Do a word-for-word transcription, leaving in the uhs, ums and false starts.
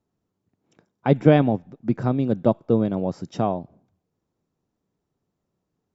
I dreamt of becoming a doctor when I was a child